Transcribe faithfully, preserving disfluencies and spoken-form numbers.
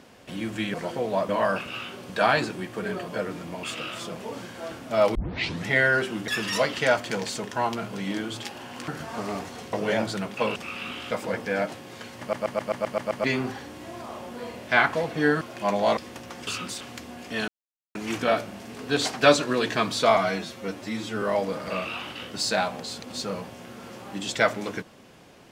U V of a whole lot. Our dyes that we put into better than most stuff. So uh, we some hairs. We've got the white calf tail is so prominently used. Uh, wings and a post, stuff like that. Uh, hackle here on a lot of persons. And you've got, this doesn't really come size, but these are all the, uh, the saddles. So you just have to look at